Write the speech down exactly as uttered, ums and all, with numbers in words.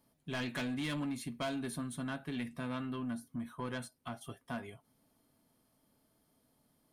La Alcaldía Municipal de Sonsonate le está dando unas mejoras a su estadio.